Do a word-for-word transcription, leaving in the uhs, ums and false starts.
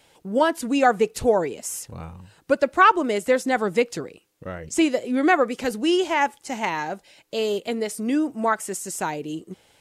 once we are victorious. Wow. But the problem is there's never victory. Right. See, the, remember, because we have to have a, in this new Marxist society,